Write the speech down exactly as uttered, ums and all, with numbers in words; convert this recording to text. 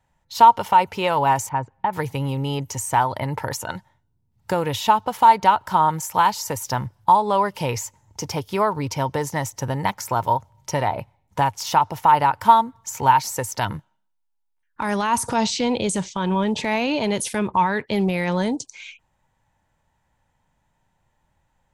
Shopify P O S has everything you need to sell in person. Go to shopify.com slash system, all lowercase, to take your retail business to the next level today. That's shopify.com slash system. Our last question is a fun one, Trey, and it's from Art in Maryland.